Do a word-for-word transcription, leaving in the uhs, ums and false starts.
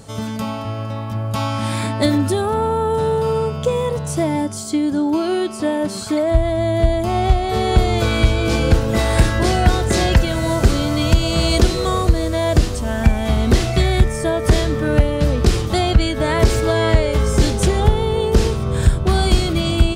And don't get attached to the words I say. We're all taking what we need, a moment at a time. If it's all temporary, baby, that's life. So take what you need.